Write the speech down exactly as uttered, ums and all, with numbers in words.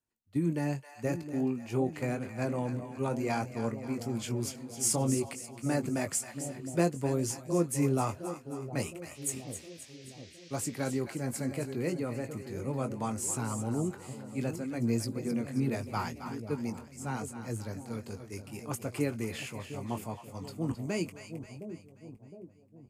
Dűne, Deadpool, Joker, Venom, Gladiator, Beetlejuice, Sonic, Mad Max, Bad Boys, Godzilla, melyik tetszik? Klasszik Rádió kilencvenkettő egy, a vetítő rovatban számolunk, illetve megnézzük, hogy önök mire vágynak. Több mint százezren töltötték ki azt a kérdéssort a mafak pont hu-n, hogy melyik